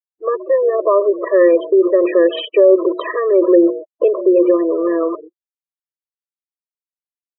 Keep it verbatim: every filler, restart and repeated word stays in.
Mustering up all his courage, the adventurer strode determinedly into the adjoining room.